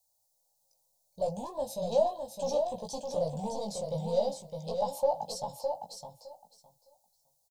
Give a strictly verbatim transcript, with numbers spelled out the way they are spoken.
La glume inférieure, toujours plus petite que la glume supérieure, est parfois absente.